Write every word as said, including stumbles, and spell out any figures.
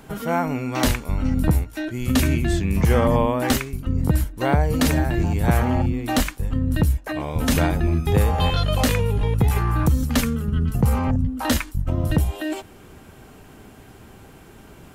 I found my own peace and joy right there, all right there.